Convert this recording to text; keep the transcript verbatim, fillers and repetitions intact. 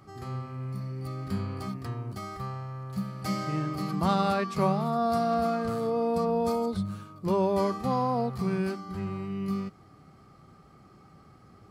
In my trials, Lord, walk with me.